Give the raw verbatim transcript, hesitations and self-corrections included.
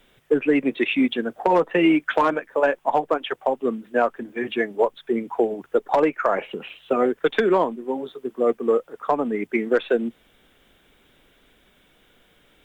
is leading to huge inequality, climate collapse, a whole bunch of problems now converging what's being called the polycrisis. So for too long, the rules of the global economy have been written